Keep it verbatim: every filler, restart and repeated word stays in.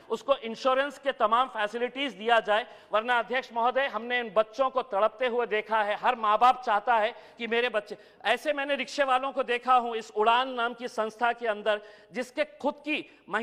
उसको इंश्योरेंस के तमाम फैसिलिटीज दिया जाए, वरना अध्यक्ष महोदय हमने इन बच्चों को तड़पते हुए देखा है। हर माँ बाप चाहता है कि मेरे बच्चे, ऐसे मैंने रिक्शे वालों को देखा हूं इस उड़ान नाम की संस्था के अंदर, जिसके खुद की